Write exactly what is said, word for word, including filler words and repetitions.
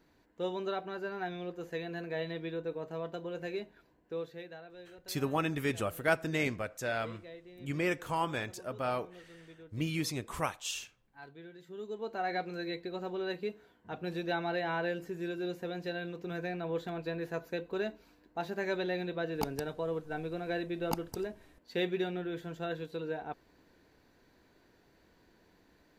তো বন্ধুরা আপনারা জানেন আমি মূলত সেকেন্ড হ্যান্ড গাড়ি নিয়ে ভিডিওতে কথাবার্তা বলে থাকি। To the one individual, I forgot the name, but um, you made a comment about me using a crutch. আর ভিডিওটি শুরু করব তার আগে আপনাদেরকে একটি কথা বলে রাখি, আপনি যদি আমার এই আর L C zero zero seven চ্যানেলে নতুন হয়ে থাকেন অবশ্যই আমার চ্যানেলটি সাবস্ক্রাইব করে পাশে থাকা বেল আইকনটি বাজিয়ে দেবেন যেন পরবর্তীতে আমি কোনো গাড়ি ভিডিও আপলোড করলে সেই ভিডিও নোটিফিকেশন সরাসরি চলে যায়।